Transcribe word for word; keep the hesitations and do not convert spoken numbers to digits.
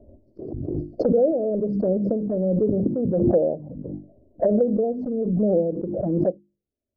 Today I understand something I didn't see before. Every blessing ignored becomes a